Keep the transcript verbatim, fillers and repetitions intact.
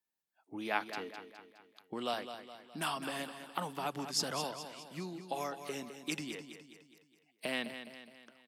reacted. We're like, nah, man, I don't vibe with this at all. You are an idiot. And